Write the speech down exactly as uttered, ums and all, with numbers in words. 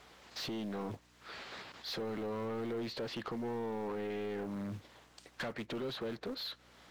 Sí, no. Solo lo he visto así como eh, capítulos sueltos